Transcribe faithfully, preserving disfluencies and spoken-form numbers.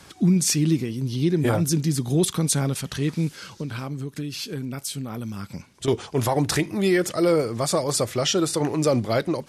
unzählige. In jedem ja. Land sind diese Großkonzerne vertreten und haben wirklich äh, nationale Marken. So, und warum trinken wir jetzt alle Wasser aus der Flasche? Das ist doch in unseren Breiten, ob